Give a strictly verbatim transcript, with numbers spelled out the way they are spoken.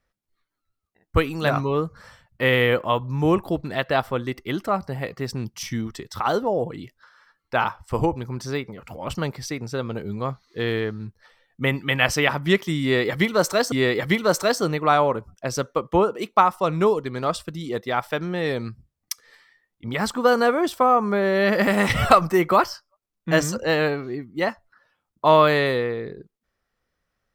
på en eller anden ja. måde. Øh, og målgruppen er derfor lidt ældre. Det, her, det er sådan tyve til tredive-årige, der forhåbentlig kommer til at se den. Jeg tror også, man kan se den, selvom man er yngre. Øh, men, men altså, jeg har virkelig, jeg har virkelig været stresset. Jeg har virkelig været stresset, Nikolaj, over det. Altså, b- både, ikke bare for at nå det, men også fordi, at jeg er fandme... Øh, jamen, jeg har sgu været nervøs for, om, øh, om det er godt. Mm-hmm. Altså, øh, ja. Og... Øh,